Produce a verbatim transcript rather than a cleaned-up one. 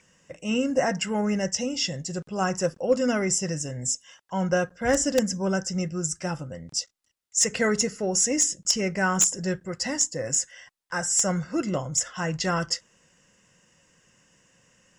aimed at drawing attention to the plight of ordinary citizens under President Bola Tinubu's government. Security forces tear-gassed the protesters as some hoodlums hijacked